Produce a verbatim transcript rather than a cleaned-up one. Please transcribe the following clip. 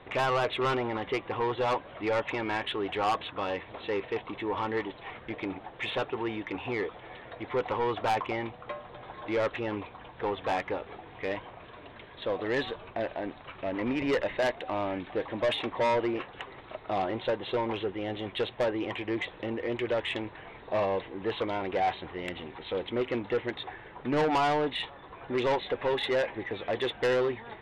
The Cadillac's running and I take the hose out, the R P M actually drops by, say, fifty to a hundred. You can, perceptibly, you can hear it. You put the hose back in, the R P M goes back up, okay? So there is a, an, an immediate effect on the combustion quality uh, inside the cylinders of the engine just by the introduc in, introduction of this amount of gas into the engine. So it's making a difference. No mileage results to post yet because I just barely